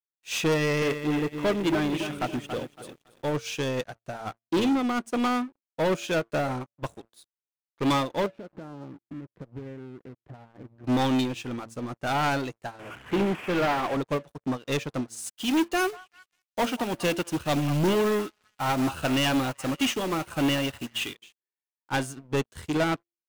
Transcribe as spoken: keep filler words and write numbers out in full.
שלכל מדינה יש אחת משתי אופציות. או שאתה עם המעצמה, או שאתה בחוץ. כלומר, או שאתה מקבל את ההגמוניה של המעצמת העל, את הערכים שלה, או לכל הפחות מראה שאתה מסכים איתם, או שאתה מוצא את עצמך מול המחנה המעצמתי, שהוא המחנה היחיד שיש. אז בתחילת